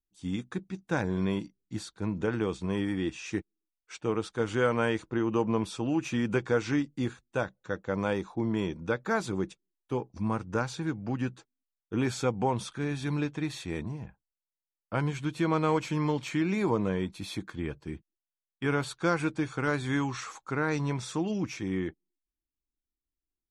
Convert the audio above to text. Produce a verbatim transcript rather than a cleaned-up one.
такие капитальные и скандалезные вещи, что, расскажи она их при удобном случае и докажи их так, как она их умеет доказывать, то в Мордасове будет лиссабонское землетрясение. А между тем она очень молчалива на эти секреты и расскажет их разве уж в крайнем случае,